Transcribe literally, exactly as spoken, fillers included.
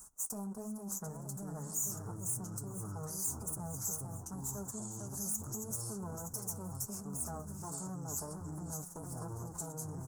Standing in front of us of the center of course is Elsie. My children, it is pleased the Lord to take to himself my dear mother and my faithful companion.